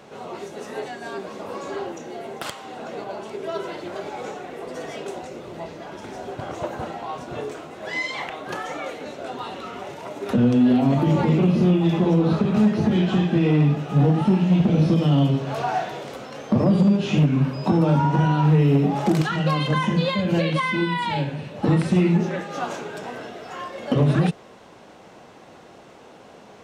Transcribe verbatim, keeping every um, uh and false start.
Já bych poprosil někoho z technické čety, obslužný personál, rozlučím kolem dráhy, už na nás zasvětlené slunce, prosím, rozlučím.